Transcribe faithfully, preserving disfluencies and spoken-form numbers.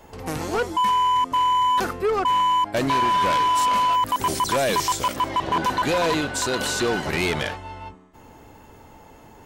Вот как пёр. Они ругаются, ругаются, ругаются все время.